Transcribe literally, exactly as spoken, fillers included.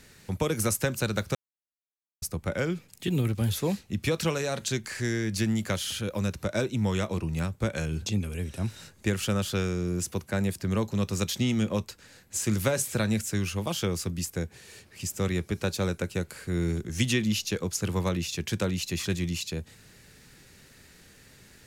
Porek, zastępca redaktora kropka p l. Dzień dobry Państwu. I Piotr Olejarczyk, dziennikarz onet kropka p l i moja orunia kropka p l. Dzień dobry, witam. Pierwsze nasze spotkanie w tym roku, no to zacznijmy od Sylwestra. Nie chcę już o wasze osobiste historie pytać, ale tak jak y, widzieliście, obserwowaliście, czytaliście, śledziliście